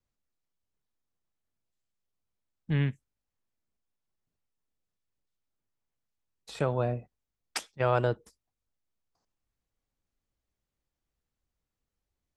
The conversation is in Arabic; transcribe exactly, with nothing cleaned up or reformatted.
امم. شواية. يا ولد.